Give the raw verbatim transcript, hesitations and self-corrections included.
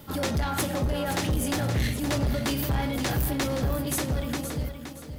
Your dark take away your peace, you know. You will never be fine enough, and you'll only see what it is.